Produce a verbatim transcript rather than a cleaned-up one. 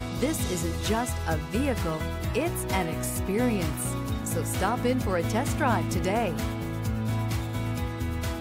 This isn't just a vehicle, it's an experience. So stop in for a test drive today.